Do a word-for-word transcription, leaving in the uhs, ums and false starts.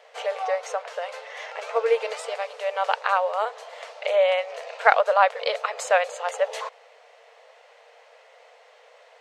clearly doing something. I'm probably going to see if I can do another hour in Pret or the library. I'm so indecisive.